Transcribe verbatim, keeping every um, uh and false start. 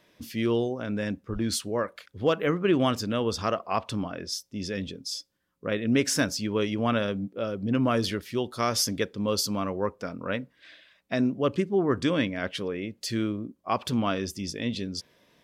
fuel and then produce work. What everybody wanted to know was how to optimize these engines, right? It makes sense. You, uh, you want to uh, minimize your fuel costs and get the most amount of work done, right? And what people were doing actually to optimize these engines,